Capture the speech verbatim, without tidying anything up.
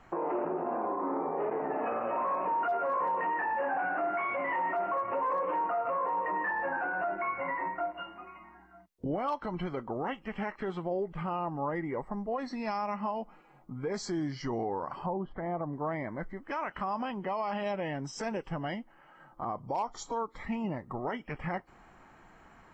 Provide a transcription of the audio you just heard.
Welcome to the Great Detectives of Old Time Radio from Boise, Idaho. This is your host, Adam Graham. If you've got a comment, go ahead and send it to me. Uh, box thirteen at Great Detectives.